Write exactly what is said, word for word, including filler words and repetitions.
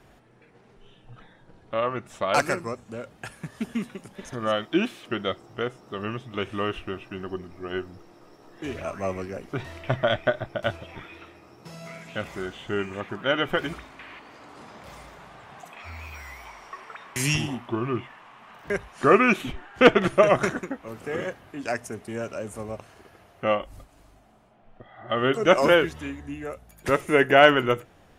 Aber wir zeigen. Ach Gott, ne? Nein, ich bin das Beste. Wir müssen gleich LOL spielen, spielen eine Runde Draven. Ja, machen wir gleich. Das ist schön. Rocket. Ja, der fährt nicht. Wie? Oh, gönn ich. Gönn ich! Doch. Okay, ich akzeptiere halt einfach mal. Ja. Aber das wäre das wär geil, wenn das